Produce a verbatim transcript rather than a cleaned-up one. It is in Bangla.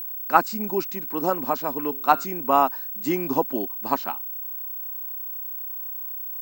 কাচিন গোষ্ঠীর প্রধান ভাষা হলো কাচিন বা জিংঘপো ভাষা।